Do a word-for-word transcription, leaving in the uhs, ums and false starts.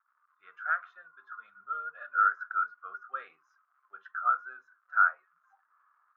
The attraction between Moon and Earth goes both ways, which causes tides.